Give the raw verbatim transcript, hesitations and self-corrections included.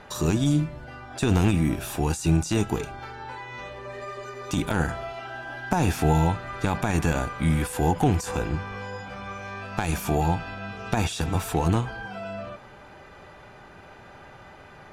合一就能与佛心接轨。第二，拜佛要拜得与佛共存。拜佛，拜什么佛呢？